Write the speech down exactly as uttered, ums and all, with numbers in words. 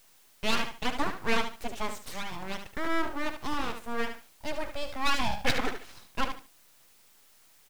Yeah, I don't like to just dream, like, oh, what if, or it would be great.